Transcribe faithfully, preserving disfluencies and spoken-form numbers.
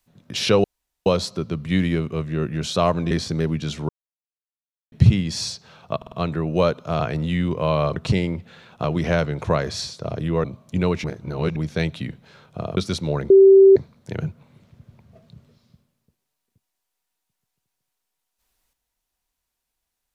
show us the, the beauty of, of your, your sovereignty, and may we just peace uh, under what uh, and you uh, King uh, we have in Christ. Uh, you are, you know what you meant. No, we thank you. Uh, just this morning. Amen.